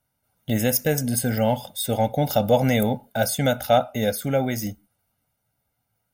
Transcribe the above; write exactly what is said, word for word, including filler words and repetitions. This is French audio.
Les espèces de ce genre se rencontrent à Bornéo, à Sumatra et à Sulawesi.